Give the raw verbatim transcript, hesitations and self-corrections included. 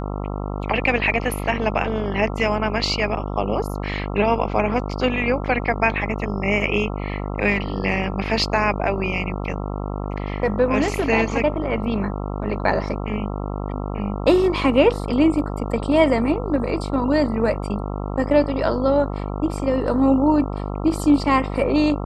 اركب الحاجات السهله بقى الهاديه وانا ماشيه بقى خلاص، اللي هو بقى فرهدت طول اليوم، فاركب بقى الحاجات اللي هي ايه، اللي ما فيهاش تعب قوي يعني وكده. طب بس بمناسبة بقى زك... الحاجات القديمة، اقول لك بقى على حاجة. م- م. ايه الحاجات اللي انت كنت بتاكليها زمان ما بقتش موجودة دلوقتي؟ فاكرة تقولي الله، نفسي لو يبقى موجود، نفسي مش عارفة ايه.